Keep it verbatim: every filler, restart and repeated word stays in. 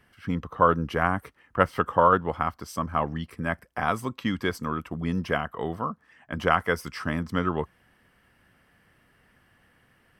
between Picard and Jack. Perhaps Picard will have to somehow reconnect as Locutus in order to win Jack over, and Jack as the transmitter will